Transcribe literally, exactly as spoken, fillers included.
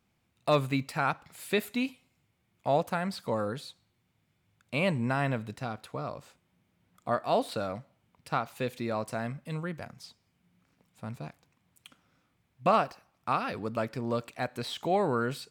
of the top fifty all-time scorers and nine of the top twelve are also top fifty all-time in rebounds. Fun fact. But I would like to look at the scorers